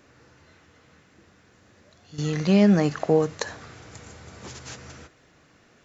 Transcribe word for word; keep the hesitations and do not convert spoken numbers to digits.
еленой код